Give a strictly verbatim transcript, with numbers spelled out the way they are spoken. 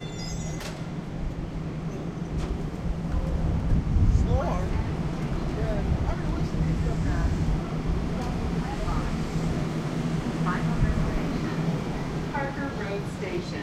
Parker Road Station.